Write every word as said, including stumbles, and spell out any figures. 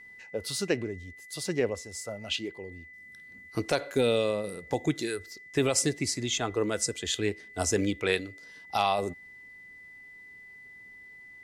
Co se teď bude dít? Co se děje vlastně s naší ekologií? No tak pokud ty vlastně ty sídliční aglomerace přešly na zemní plyn a